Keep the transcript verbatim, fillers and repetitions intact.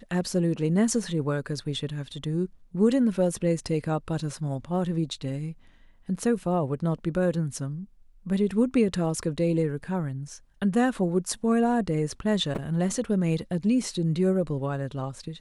absolutely necessary work as we should have to do, would in the first place take up but a small part of each day, and so far would not be burdensome, but it would be a task of daily recurrence, and therefore would spoil our day's pleasure unless it were made at least endurable while it lasted.